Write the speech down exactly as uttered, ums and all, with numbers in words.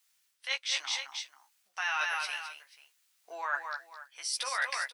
fictional biography or historic